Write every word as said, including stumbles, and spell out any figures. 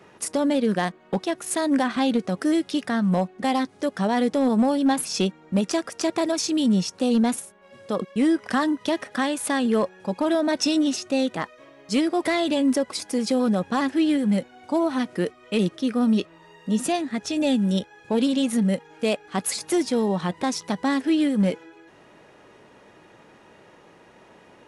勤めるが、お客さんが入ると空気感もガラッと変わると思いますし、めちゃくちゃ楽しみにしています。という観客開催を心待ちにしていた。じゅうごかい連続出場のパフューム、紅白へ意気込み。にせんはちねんにポリリズムで初出場を果たしたパフューム。